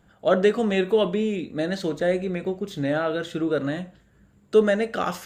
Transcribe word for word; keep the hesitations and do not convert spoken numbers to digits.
और देखो मेरे को अभी मैंने सोचा है कि मेरे को कुछ नया अगर शुरू करना है तो मैंने काफ़ी